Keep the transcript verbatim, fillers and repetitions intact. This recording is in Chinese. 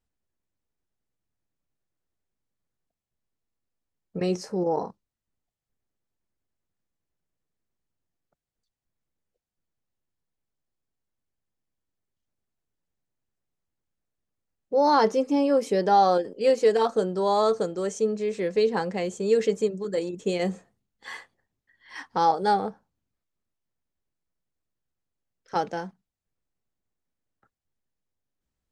没错。哇，今天又学到又学到很多很多新知识，非常开心，又是进步的一天。好，那好的。